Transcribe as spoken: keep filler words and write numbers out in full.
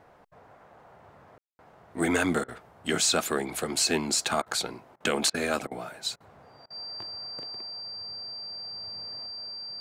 Remember, you're suffering from sin's toxin. Don't say otherwise.